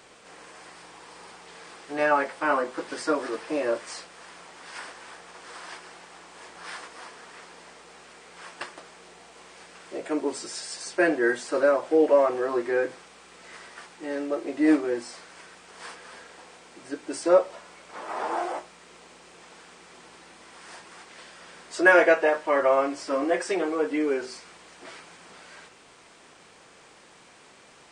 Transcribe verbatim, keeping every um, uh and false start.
Now I can finally put this over the pants. It comes with suspenders, so that'll hold on really good. And what we do is zip this up. So now I got that part on. So next thing I'm going to do is